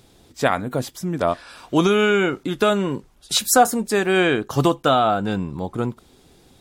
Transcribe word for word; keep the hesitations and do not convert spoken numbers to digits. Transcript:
있지 않을까 싶습니다. 오늘 일단 십사 승째를 거뒀다는 뭐 그런